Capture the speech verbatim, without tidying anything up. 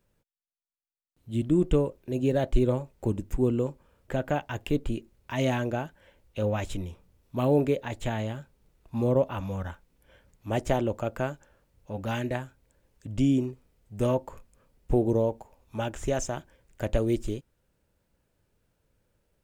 Ji duto nigi ratiro kod thuolo kaka aketi ayanga e wachni maonge achaya moro amora machalo kaka oganda, din, dhok, pogruok mag siasa kata weche